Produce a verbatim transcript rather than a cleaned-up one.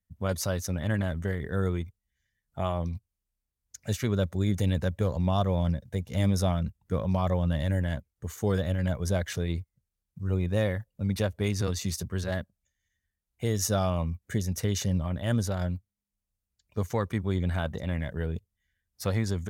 websites on the internet very early. Um, there's people that believed in it, that built a model on it. I think Amazon built a model on the internet before the internet was actually really there. I mean, Jeff Bezos used to present his um, presentation on Amazon before people even had the internet, really. So he was a